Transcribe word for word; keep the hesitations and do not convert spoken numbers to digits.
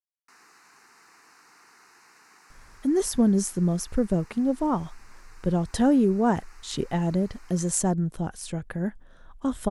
And this one is the most provoking of all. But I'll tell you what, she added, as a sudden thought struck her, I'll